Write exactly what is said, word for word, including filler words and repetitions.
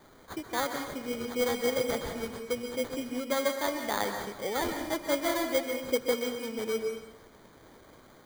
Citaram-se dirigir a Delegacia de Polícia Civil da localidade, ou ainda fazer a denúncia pelos números